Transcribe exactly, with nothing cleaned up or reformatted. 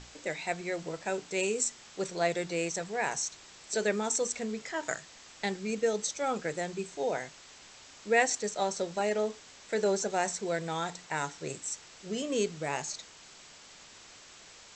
their heavier workout days with lighter days of rest, so their muscles can recover and rebuild stronger than before. Rest is also vital for those of us who are not athletes. We need rest